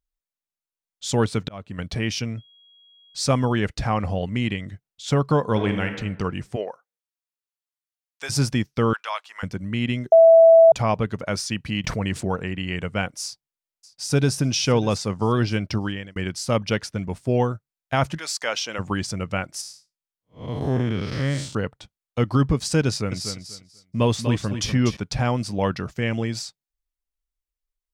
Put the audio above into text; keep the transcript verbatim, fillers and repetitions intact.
Source of documentation: Summary of Town Hall Meeting, circa early nineteen thirty-four. This is the third documented meeting topic of S C P twenty-four eighty-eight events. Citizens show less aversion to reanimated subjects than before, after discussion of recent events. Script: A group of citizens, mostly from two of the town's larger families,